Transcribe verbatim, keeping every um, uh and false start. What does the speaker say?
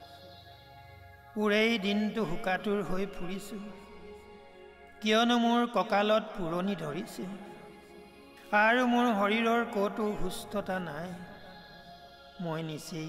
পুৰেই দিনটো হুকাতুৰ হৈ ফুৰিছোঁ কিয়নো মোৰ কঁকালত পুৰণি ধৰিছে আৰু মোৰ শৰীৰৰ ক'তো সুস্থতা নাই মই নিচেই